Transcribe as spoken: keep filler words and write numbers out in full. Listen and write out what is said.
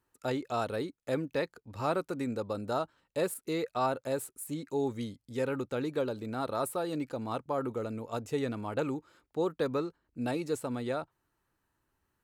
ಐಆರ್ಐ ಎಮ್.ಟೆಕ್ ಭಾರತದಿಂದ ಬಂದ ಎಸ್ಎಆರ್.ಎಸ್ ಸಿಓವಿ ಎರಡು ತಳಿಗಳಲ್ಲಿನ ರಾಸಾಯನಿಕ ಮಾರ್ಪಾಡುಗಳನ್ನು ಅಧ್ಯಯನ ಮಾಡಲು ಪೋರ್ಟಬಲ್, ನೈಜ ಸಮಯ